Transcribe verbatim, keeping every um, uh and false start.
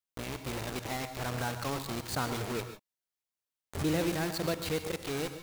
जिला विधायक धर्मलाल कौशिक शामिल हुए। बिल्हा विधानसभा क्षेत्र के